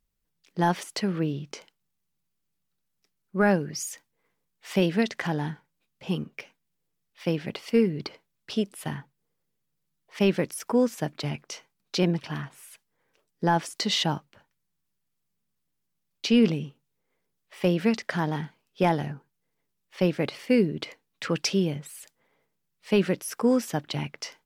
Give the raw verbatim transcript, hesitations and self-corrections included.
loves to read. Rose, favorite color, pink. Favorite food, pizza. Favorite school subject, gym class. Loves to shop. Julie, favorite color, yellow. Favorite food, tortillas. Favorite school subject,